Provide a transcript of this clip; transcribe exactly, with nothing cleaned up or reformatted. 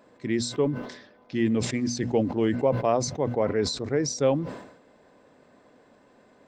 Cristo, que no fim se conclui com a Páscoa, com a ressurreição.